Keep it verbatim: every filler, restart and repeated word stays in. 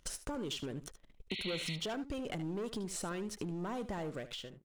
astonishment, it was jumping and making signs in my direction.